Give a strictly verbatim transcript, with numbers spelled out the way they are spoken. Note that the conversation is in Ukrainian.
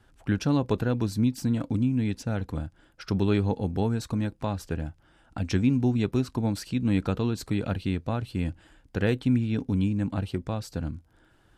включала потребу зміцнення унійної церкви, що було його обов'язком як пастиря, адже він був єпископом Східної католицької архієпархії, третім її унійним архіпастирем.